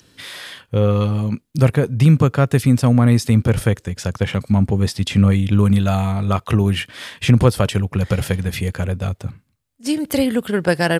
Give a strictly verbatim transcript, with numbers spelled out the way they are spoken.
Doar că, din păcate, ființa umană este imperfectă, exact așa cum am povestit și noi luni la, la Cluj, și nu poți face lucrurile perfect de fiecare dată. Zi-mi trei lucruri pe care